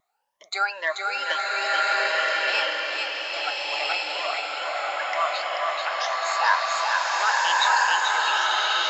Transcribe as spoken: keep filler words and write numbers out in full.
during their breathing.